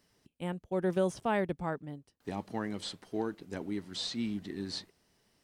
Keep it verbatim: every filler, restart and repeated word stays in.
and Porterville's fire department. The outpouring of support that we have received is